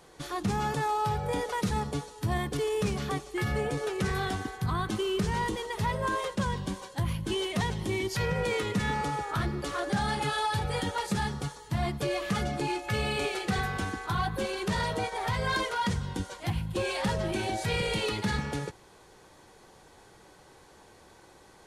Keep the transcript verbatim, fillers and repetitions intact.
حضارات البشر هاتي حتى فينا أعطينا من هالعبر احكي قبل جينا عن حضارات البشر هاتي حدي فينا أعطينا من هالعبر احكي قبل جينا.